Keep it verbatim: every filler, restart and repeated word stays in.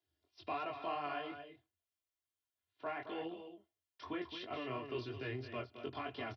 Spotify, Frackle, Twitch. I don't know if those are things, but the podcast